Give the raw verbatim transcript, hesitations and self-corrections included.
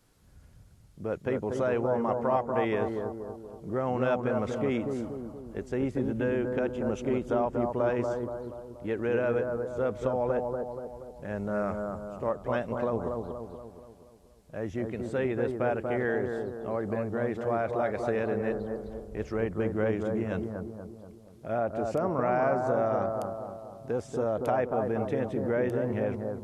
But people, but people say, well, my property is grown up in mesquites. It's easy to do. Cut your mesquites off your place, get rid of it, subsoil it, and uh, start planting clover. As you can see, this paddock here has already been grazed twice, like I said, and it, it's ready to be grazed again. Uh, to summarize, uh, this uh, type of intensive grazing has